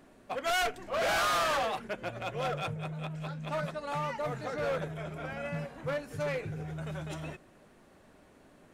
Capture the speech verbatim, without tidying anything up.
Tack ska ni ha, danke schön. Well sailed.